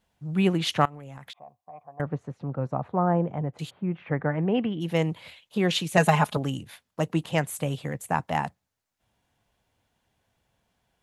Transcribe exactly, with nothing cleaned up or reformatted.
really strong reaction, right? Her nervous system goes offline and it's a huge trigger. And maybe even he or she says, I have to leave. Like, we can't stay here. It's that bad.